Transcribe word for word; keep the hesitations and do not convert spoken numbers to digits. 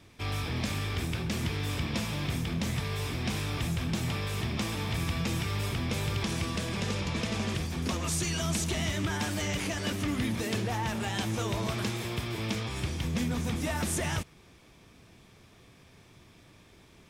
Todos hilos que manejan el fluir de la razón. Inocencia se ha